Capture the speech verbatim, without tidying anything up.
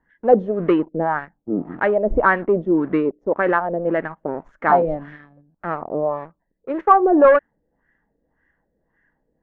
na due date na. Mm-hmm. Ayan na si Auntie Judith. So, kailangan na nila ng false cash. Ayan. Oo. Informal loan,